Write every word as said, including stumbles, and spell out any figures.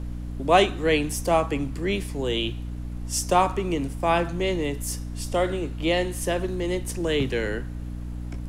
light rain stopping briefly, stopping in five minutes, starting again seven minutes later.